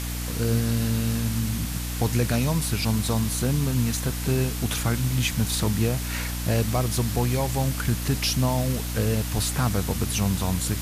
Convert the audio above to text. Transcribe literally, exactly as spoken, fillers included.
podlegający rządzącym, niestety utrwaliliśmy w sobie bardzo bojową, krytyczną postawę wobec rządzących.